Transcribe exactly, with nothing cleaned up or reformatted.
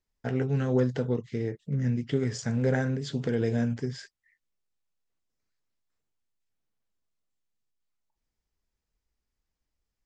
darles una vuelta porque me han dicho que están grandes, súper elegantes.